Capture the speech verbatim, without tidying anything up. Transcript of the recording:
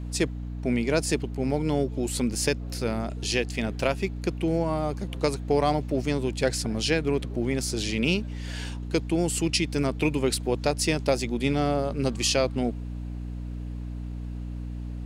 По миграция е подпомогнал около осемдесет а, жертви на трафик, като, а, както казах по-рано, половината от тях са мъже, другата половина са жени, като случаите на трудова експлоатация тази година надвишават много